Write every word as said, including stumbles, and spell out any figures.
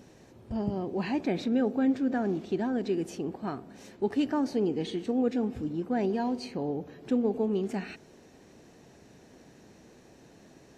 呃，我还暂时没有关注到你提到的这个情况。我可以告诉你的是，中国政府一贯要求中国公民在